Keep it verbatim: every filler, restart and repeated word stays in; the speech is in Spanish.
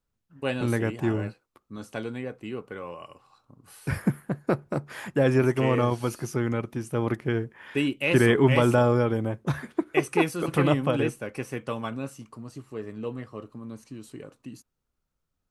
Bueno, El sí, a negativo. ver, no está lo negativo, pero... uf, Ya es decirle como que no, pues que soy es... un artista porque Sí, tiré eso, un baldado eso. de arena Es que eso es lo que contra a mí una me pared. molesta, que se toman así como si fuesen lo mejor, como no es que yo soy artista.